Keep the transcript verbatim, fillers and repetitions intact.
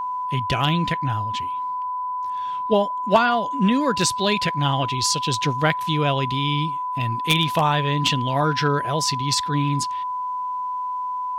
A dying technology. Well, while newer display technologies such as DirectView L E D and eighty-five inch and larger L C D screens